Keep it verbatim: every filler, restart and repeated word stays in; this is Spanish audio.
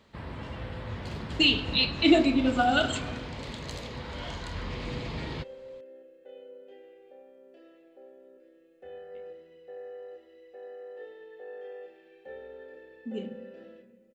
Sí, es lo que quiero saber. Bien.